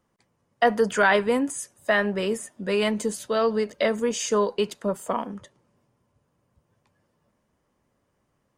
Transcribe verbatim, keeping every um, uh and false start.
At the drive-ins, fan base began to swell with every show it performed.